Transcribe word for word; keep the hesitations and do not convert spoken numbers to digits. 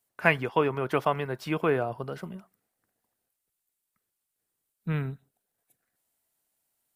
看以后有没有这方面的机会啊，或者什么样。嗯。